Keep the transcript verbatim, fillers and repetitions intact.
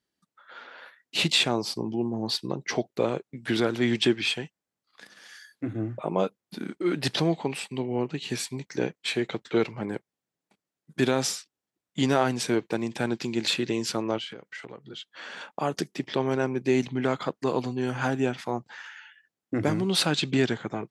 hiç şansının bulunmamasından çok daha güzel ve yüce bir şey. Hı hı. Ama e, diploma konusunda bu arada kesinlikle şeye katılıyorum. Hani biraz yine aynı sebepten internetin gelişiyle insanlar şey yapmış olabilir. Artık diploma önemli değil, mülakatla alınıyor her yer falan. Hı Ben hı. bunu sadece bir yere kadar